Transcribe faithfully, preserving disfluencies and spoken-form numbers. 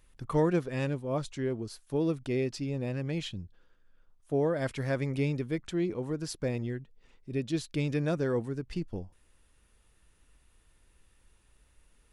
The court of Anne of Austria was full of gaiety and animation, for after having gained a victory over the Spaniard, it had just gained another over the people.